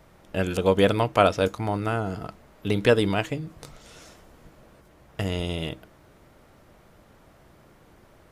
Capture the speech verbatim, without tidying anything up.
el gobierno para hacer como una limpia de imagen. Eh,